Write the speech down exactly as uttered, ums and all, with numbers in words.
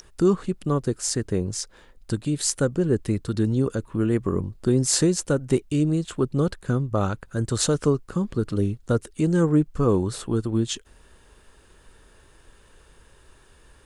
two hypnotic sittings to give stability to the new equilibrium, to insist that the image would not come back, and to settle completely that inner repose with which